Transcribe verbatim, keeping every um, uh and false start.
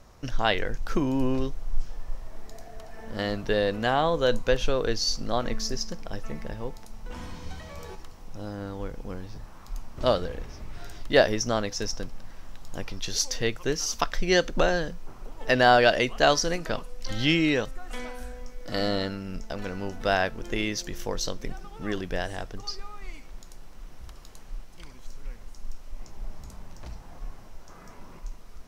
higher. Cool. And uh, now that Besho is non-existent, I think, I hope. Uh, where, where is it? Oh, there it is. Yeah, he's non-existent. I can just take this. Fuck yeah, bye. And now I got eight thousand income. Yeah. And I'm gonna move back with these before something really bad happens.